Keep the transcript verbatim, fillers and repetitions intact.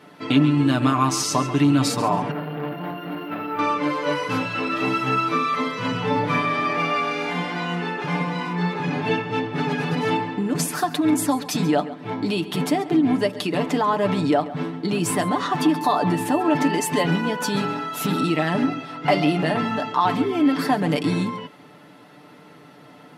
إن مع الصبر نصرا. نسخة صوتية لكتاب المذكرات العربية لسماحة قائد الثورة الإسلامية في إيران الإمام علي الخامنئي